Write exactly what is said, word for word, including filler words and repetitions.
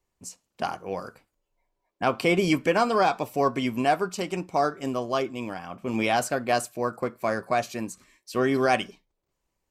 dot org. Now, Katie, you've been on the Wrap before, but you've never taken part in the lightning round when we ask our guests four quick fire questions. So are you ready?